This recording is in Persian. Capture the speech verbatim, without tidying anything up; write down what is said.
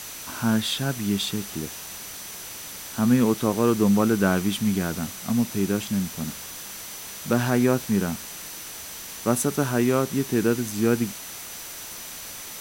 هر شب یه شکله. همه اتاقا رو دنبال درویش میگردم اما پیداش نمیکنم. به حیاط میرم. وسط حیاط یه تعداد زیادی